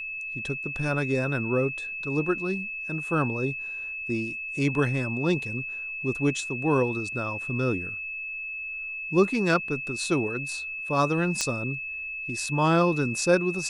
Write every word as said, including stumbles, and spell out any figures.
He took the pen again and wrote deliberately and firmly the Abraham Lincoln with which the world is now familiar. Looking up at the Sewards, father and son, he smiled and said with a